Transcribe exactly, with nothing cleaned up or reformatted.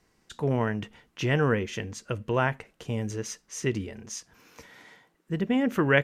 scorned generations of Black Kansas Cityans. The demand for